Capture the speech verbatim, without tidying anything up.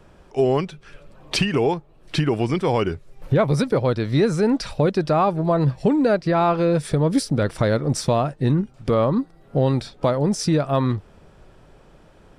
Und Thilo, Thilo, wo sind wir heute? Ja, wo sind wir heute? Wir sind heute da, wo man hundert Jahre Firma Wüstenberg feiert, und zwar in Böhm. Und bei uns hier am